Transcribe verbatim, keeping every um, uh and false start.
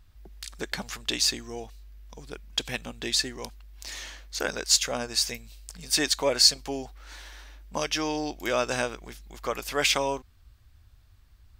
that come from D C Raw, or that depend on D C Raw. So let's try this thing. You can see it's quite a simple module. We either have it, we've, we've got a threshold,